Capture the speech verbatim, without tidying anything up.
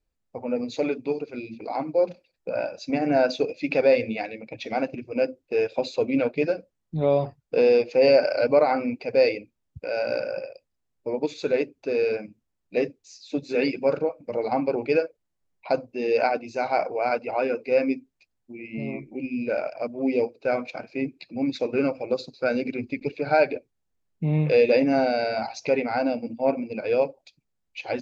فكنا بنصلي الظهر في ال- في العنبر. فسمعنا سو- في كباين، يعني ما كانش معانا تليفونات خاصة بينا وكده. اه. آه، فهي عبارة عن كباين. ف- فببص لقيت آه، لقيت صوت زعيق بره بره العنبر وكده. حد قاعد يزعق وقاعد يعيط جامد اه. ويقول ابويا وبتاع مش عارف ايه. المهم صلينا وخلصنا، طلعنا نجري نفتكر في حاجه. امم. آه، لقينا عسكري معانا منهار من العياط، مش عايز